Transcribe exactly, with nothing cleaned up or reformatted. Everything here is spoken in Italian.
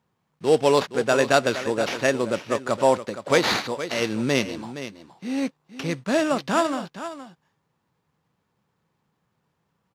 Dopo l'ospedalità del suo castello del Roccaforte, questo è il minimo. E che bella tana!